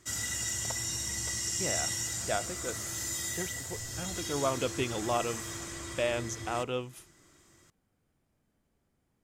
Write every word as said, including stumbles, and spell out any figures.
Yeah, yeah, I think that there's, I don't think there wound up being a lot of bands out of